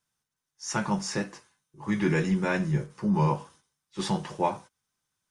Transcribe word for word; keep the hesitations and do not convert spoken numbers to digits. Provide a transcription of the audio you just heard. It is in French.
cinquante-sept rue de la Limagne Pontmort, soixante-trois,